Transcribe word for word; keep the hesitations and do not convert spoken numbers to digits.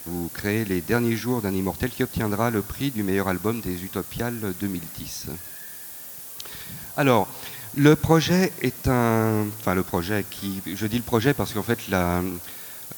Vous créez Les Derniers Jours d'un Immortel qui obtiendra le prix du meilleur album des Utopiales deux mille dix. Alors, le projet est un... Enfin, le projet qui... Je dis le projet parce qu'en fait, la...